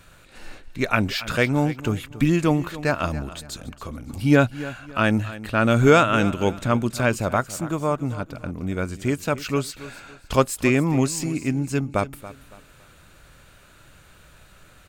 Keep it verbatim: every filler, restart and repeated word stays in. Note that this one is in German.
Die Anstrengung, durch Bildung der Armut zu entkommen. Hier ein kleiner Höreindruck. Tambuzza ist erwachsen geworden, hat einen Universitätsabschluss. Trotzdem muss sie in Simbabwe